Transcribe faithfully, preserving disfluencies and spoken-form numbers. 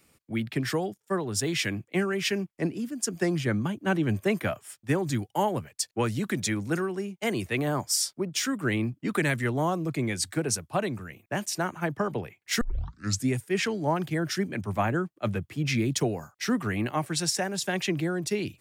Weed control, fertilization, aeration, and even some things you might not even think of. They'll do all of it, while you can do literally anything else. With TruGreen, you can have your lawn looking as good as a putting green. That's not hyperbole. TruGreen is the official lawn care treatment provider of the P G A Tour. TruGreen offers a satisfaction guarantee,